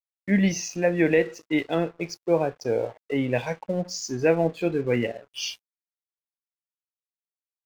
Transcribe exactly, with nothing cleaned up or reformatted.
Ulysse Laviolette est un explorateur et il raconte ses aventures de voyage.